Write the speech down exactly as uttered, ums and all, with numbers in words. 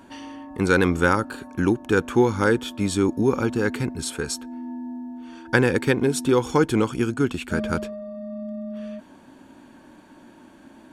In seinem Werk Lob der Torheit diese uralte Erkenntnis fest. Eine Erkenntnis, die auch heute noch ihre Gültigkeit hat.